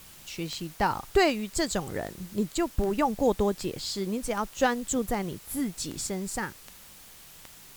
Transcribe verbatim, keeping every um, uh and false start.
学习到，对于这种人你就不用过多解释，你只要专注在你自己身上，